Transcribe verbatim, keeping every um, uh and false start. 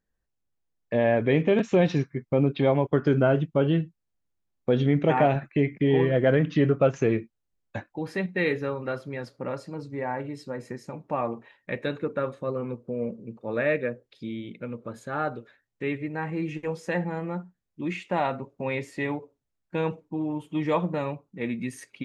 É bem interessante, que quando tiver uma oportunidade, pode, pode vir para Cara, cá, que, que é com, garantido o passeio. com certeza, uma das minhas próximas viagens vai ser São Paulo. É tanto que eu estava falando com um colega que ano passado teve na região serrana do estado, conheceu Campos do Jordão. Ele disse